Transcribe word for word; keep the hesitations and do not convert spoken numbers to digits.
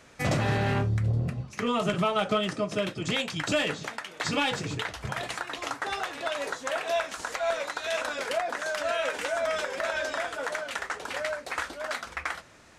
Struna zerwana, koniec koncertu. Dzięki, cześć! Trzymajcie się!